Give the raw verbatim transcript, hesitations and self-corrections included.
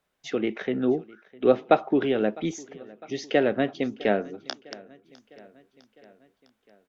sur les traîneaux doivent parcourir la piste jusqu'à la vingtième case.